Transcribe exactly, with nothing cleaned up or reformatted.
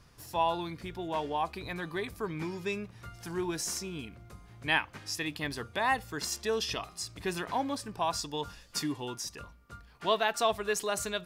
following people while walking, and they're great for moving through a scene. Now, Steadicams are bad for still shots because they're almost impossible to hold still. Well, that's all for this lesson of